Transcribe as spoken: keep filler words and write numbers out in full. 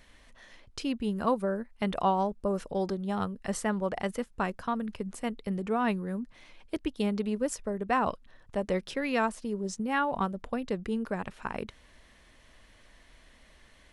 Tea being over, and all, both old and young, assembled as if by common consent in the drawing-room, it began to be whispered about that their curiosity was now on the point of being gratified.